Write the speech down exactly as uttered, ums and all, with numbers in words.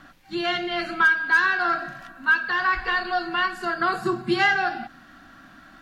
Quienes mandaron matar a Carlos Manso no supieron